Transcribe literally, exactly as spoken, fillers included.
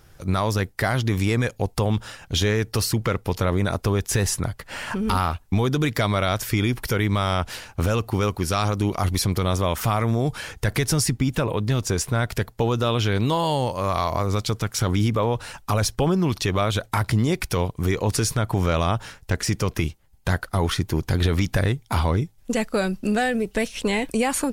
naozaj každý vieme o tom, že je to super potravina a to je cesnak. Mm. A môj dobrý kamarát Filip, ktorý má veľkú, veľkú záhradu, až by som to nazval farmu, tak keď som si pýtal od neho cesnak, tak povedal, že no, a začal tak sa vyhýbavo, ale spomenul teba, že ak niekto vie o cesnaku veľa, tak si to ty. Tak a už si tu. Takže vítaj, ahoj. Ďakujem veľmi pekne. Ja som